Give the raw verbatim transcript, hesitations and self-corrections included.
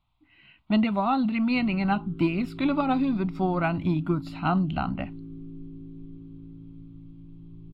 Men det var aldrig meningen att det skulle vara huvudfåran i Guds handlande.